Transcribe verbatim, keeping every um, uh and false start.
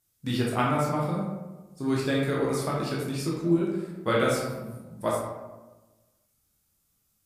die ich jetzt anders mache, so wo ich denke, oh, das fand ich jetzt nicht so cool, weil das, was